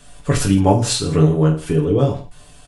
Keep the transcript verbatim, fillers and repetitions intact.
For three months, everything went fairly well.